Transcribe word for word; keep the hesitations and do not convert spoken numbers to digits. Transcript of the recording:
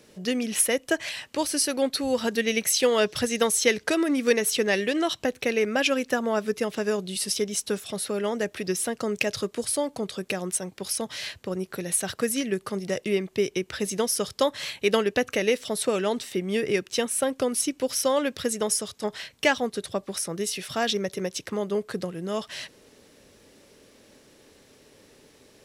deux mille sept. Pour ce second tour de l'élection présidentielle, comme au niveau national, le Nord-Pas-de-Calais majoritairement a voté en faveur du socialiste François Hollande à plus de cinquante-quatre pour cent contre quarante-cinq pour cent pour Nicolas Sarkozy, le candidat U M P et président sortant. Et dans le Pas-de-Calais, François Hollande fait mieux et obtient cinquante-six pour cent, le président sortant quarante-trois pour cent des suffrages et mathématiquement donc dans le Nord,